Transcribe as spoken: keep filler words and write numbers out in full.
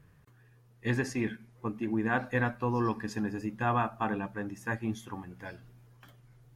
Es decir, contigüidad era todo lo que se necesitaba para el aprendizaje instrumental.